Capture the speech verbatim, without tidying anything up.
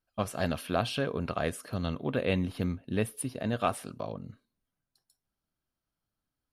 Aus einer Flasche und Reiskörnern oder Ähnlichem lässt sich eine Rassel bauen.